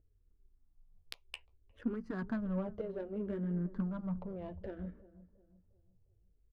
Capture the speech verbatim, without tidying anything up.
kimwe kyakabiri waateeza igana nootunga makumi ataano